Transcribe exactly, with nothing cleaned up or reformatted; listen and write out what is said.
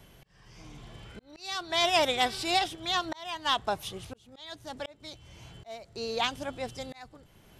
Μία μέρα εργασίας, μία μέρα ανάπαυσης. Που σημαίνει ότι θα πρέπει ε, οι άνθρωποι αυτοί να έχουν